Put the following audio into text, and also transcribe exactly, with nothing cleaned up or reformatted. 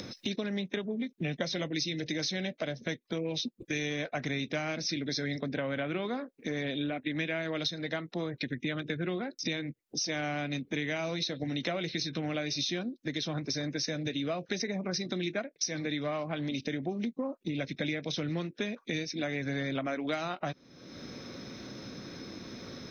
y con el Ministerio Público, en el caso de la Policía de Investigaciones, para efectos de acreditar si lo que se había encontrado era droga. Eh, la primera evaluación de campo es que efectivamente es droga. Se han, se han entregado y se ha comunicado, el Ejército tomó la decisión de que esos antecedentes sean derivados, pese a que es un recinto militar, sean derivados al Ministerio Público, y la Fiscalía de Pozo del Monte es la que desde la madrugada ha